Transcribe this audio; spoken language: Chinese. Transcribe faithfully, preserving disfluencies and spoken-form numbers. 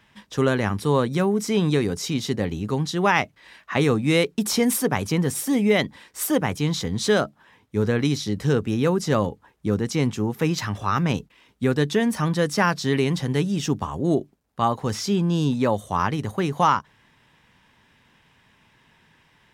除了两座幽静又有气势的离宫之外，还有约一千四百间的寺院，四百间神社，有的历史特别悠久，有的建筑非常华美，有的珍藏着价值连城的艺术宝物，包括细腻又华丽的绘画。